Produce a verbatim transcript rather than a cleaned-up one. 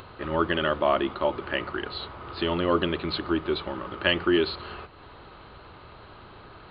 an organ in our body called the pancreas. It's the only organ that can secrete this hormone. The pancreas